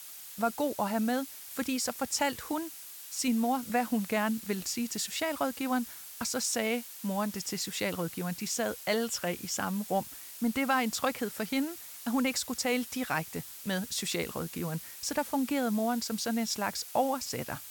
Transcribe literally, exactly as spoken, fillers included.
var god at have med, fordi så fortalte hun sin mor, hvad hun gerne ville sige til socialrådgiveren, og så sagde moren det til socialrådgiveren. De sad alle tre i samme rum, men det var en tryghed for hende, at hun ikke skulle tale direkte med socialrådgiveren. Så der fungerede moren som sådan en slags oversætter.